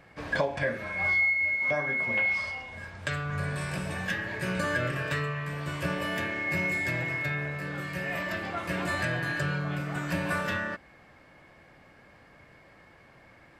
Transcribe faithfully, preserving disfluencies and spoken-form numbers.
called Paradise by request.